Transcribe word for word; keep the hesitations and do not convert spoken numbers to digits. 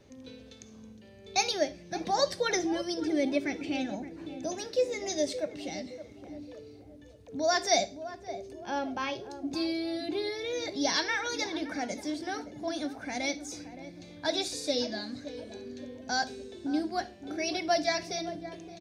Anyway, the Bald Squad is moving to a different channel. The link is in the description. Well, that's it. Well, that's it. Um, bye. Do, do, do. Yeah, I'm not really going to do credits. There's no point of credits. I'll just say them. Uh, new created by Jackson.